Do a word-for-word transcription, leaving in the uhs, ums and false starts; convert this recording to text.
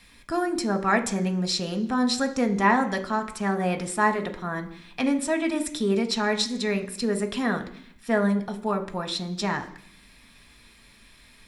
Going to a bartending machine, von Schlichten dialed the cocktail they had decided upon and inserted his key to charge the drinks to his account, filling a four-portion jug.